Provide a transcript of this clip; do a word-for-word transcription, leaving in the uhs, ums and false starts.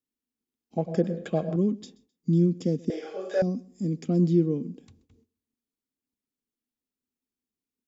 Orchid Club Road, New Cathay Hotel and Kranji Road.